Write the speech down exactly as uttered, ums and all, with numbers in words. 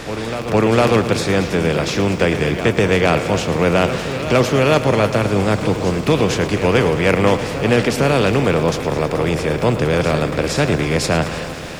Por un lado, el presidente de la Xunta y del P P D G, Alfonso Rueda, clausurará por la tarde un acto con todo su equipo de gobierno en el que estará la número dos por la provincia de Pontevedra, la empresaria viguesa